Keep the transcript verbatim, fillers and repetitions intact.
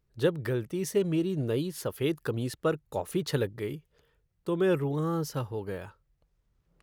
जब गलती से मेरी नई सफ़ेद कमीज पर कॉफ़ी छलक गई तो मैं रुआँसा हो गया।